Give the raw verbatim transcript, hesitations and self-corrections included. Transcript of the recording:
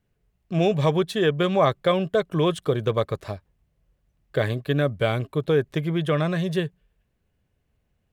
ମୁଁ ଭାବୁଚି ଏବେ ମୋ' ଆକାଉଣ୍ଟଟା କ୍ଲୋଜ୍ କରିଦବା କଥା, କାହିଁକିନା ବ୍ୟାଙ୍କ୍‌କୁ ତ ଏତିକି ବି ଜଣାନାହିଁ ଯେ...